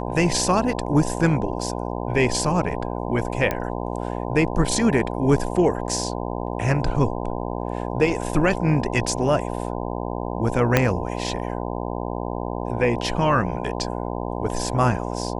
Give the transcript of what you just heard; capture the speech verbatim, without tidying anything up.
They sought it with thimbles, they sought it with care. They pursued it with forks and hope. They threatened its life with a railway share. They charmed it with smiles